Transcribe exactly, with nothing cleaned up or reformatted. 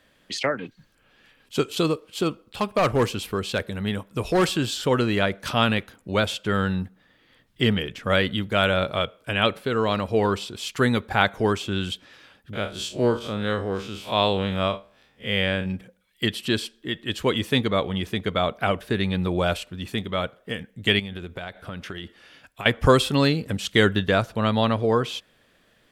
started. So, so, the, so talk about horses for a second. I mean, the horse is sort of the iconic Western image, right? You've got a, a an outfitter on a horse, a string of pack horses, you've got the sports on their horses following up, and it's just it, it's what you think about when you think about outfitting in the West, when you think about getting into the backcountry. I personally am scared to death when I'm on a horse.